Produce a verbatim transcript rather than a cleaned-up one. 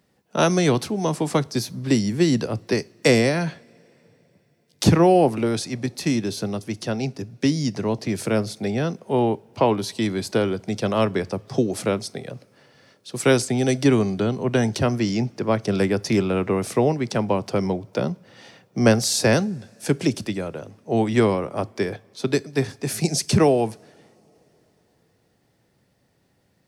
Nej, men jag tror man får faktiskt bli vid att det är kravlös i betydelsen att vi kan inte bidra till frälsningen. Och Paulus skriver istället, ni kan arbeta på frälsningen. Så frälsningen är grunden och den kan vi inte varken lägga till eller dra ifrån. Vi kan bara ta emot den. Men sen förpliktigar den och gör att det... Så det, det, det finns krav